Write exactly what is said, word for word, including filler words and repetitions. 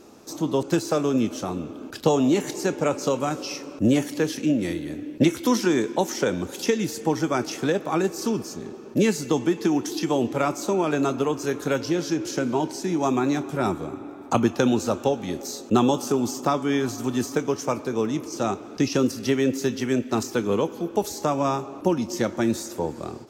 Do Tesaloniczan. Kto nie chce pracować, niech też i nie je. Niektórzy, owszem, chcieli spożywać chleb, ale cudzy, nie zdobyty uczciwą pracą, ale na drodze kradzieży, przemocy i łamania prawa. Aby temu zapobiec, na mocy ustawy z dwudziestego czwartego lipca tysiąc dziewięćset dziewiętnastego roku powstała Policja Państwowa.